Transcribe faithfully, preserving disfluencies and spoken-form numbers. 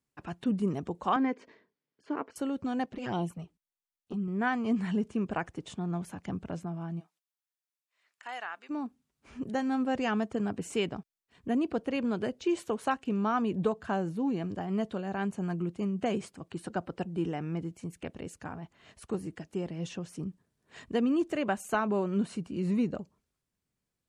pa tudi ne bo konec, so absolutno neprijazni in nanje naletim praktično na vsakem praznovanju. Kaj rabimo? Da nam verjamete na besedo, da ni potrebno, da čisto vsaki mami dokazujem, da je netoleranca na gluten dejstvo, ki so ga potrdile medicinske preiskave, skozi katere je šel sin. Da mi ni treba s sabo nositi izvidov.